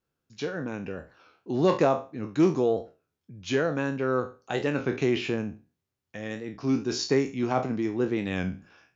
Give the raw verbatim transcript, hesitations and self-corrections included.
gerrymander. Look up, you know, Google gerrymander identification and include the state you happen to be living in.